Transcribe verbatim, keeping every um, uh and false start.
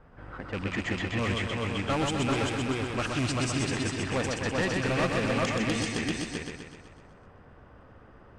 Хотя бы чуть-чуть ножичек, для того, чтобы башки не снесли со всяких властей. Хотя эти гранаты, гранаты есть.